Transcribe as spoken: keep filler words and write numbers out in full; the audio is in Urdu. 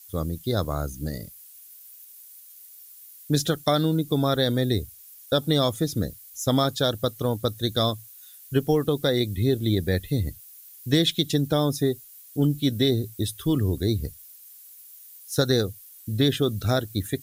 سوامی کی آواز میں۔ مسٹر قانونی کمار ایم ایل اے اپنے آفس میں سماچار پتروں پترکاؤں رپورٹوں کا ایک ڈھیر لیے بیٹھے ہیں۔ دیش کی چنتاؤں سے ان کی دیہ استھول ہو گئی ہے۔ سدیو دیشودھار کی فکر